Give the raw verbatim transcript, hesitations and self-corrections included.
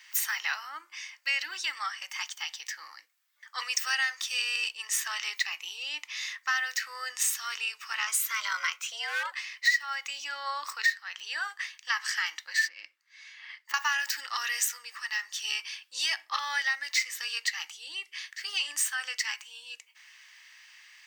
سلام به روی ماه تک تکتون. امیدوارم که این سال جدید براتون سالی پر از سلامتی و شادی و خوشحالی و لبخند باشه و براتون آرزو میکنم که یه عالم چیزای جدید توی این سال جدید